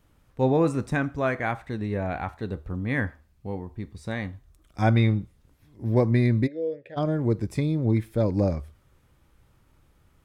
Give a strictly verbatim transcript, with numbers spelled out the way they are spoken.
Well, what was the temp like after the uh, after the premiere? What were people saying? I mean, what me and Beagle encountered with the team, we felt love.